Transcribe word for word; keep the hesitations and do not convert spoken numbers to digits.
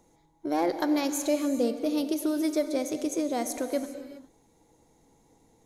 well well, अब next day हम देखते हैं कि सूजी जब जैसे किसी रेस्टोरेंट के